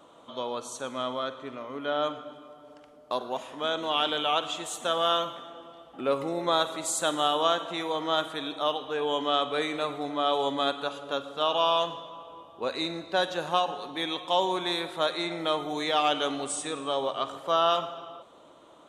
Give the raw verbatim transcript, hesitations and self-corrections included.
والسماوات العلى الرحمن على العرش استوى له ما في السماوات وما في الأرض وما بينهما وما تحت الثرى وإن تجهر بالقول فإنه يعلم السر وأخفى